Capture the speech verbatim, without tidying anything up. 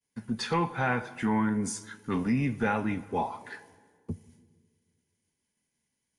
The towpath joins the Lee Valley Walk.